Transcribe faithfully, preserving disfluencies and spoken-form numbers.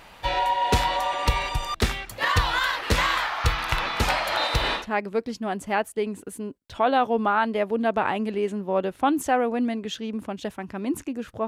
Tage wirklich nur ans Herz legen. Es ist ein toller Roman, der wunderbar eingelesen wurde, von Sarah Winman geschrieben, von Stefan Kaminski gesprochen.